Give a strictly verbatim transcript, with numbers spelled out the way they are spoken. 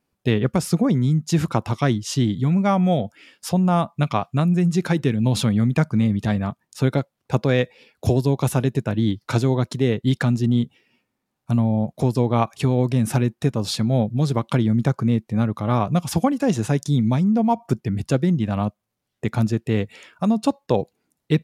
でやっぱりすごい認知負荷高いし、読む側もそんななんか何千字書いてるノーション読みたくねえみたいな、それがたとえ構造化されてたり箇条書きでいい感じにあの構造が表現されてたとしても文字ばっかり読みたくねえってなるから、なんかそこに対して最近マインドマップってめっちゃ便利だなって感じてて、あのちょっと絵っ